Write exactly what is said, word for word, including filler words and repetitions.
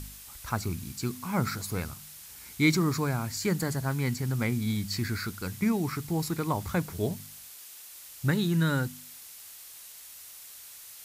他就已经二十岁了。也就是说呀，现在在他面前的梅姨其实是个六十多岁的老太婆。梅姨呢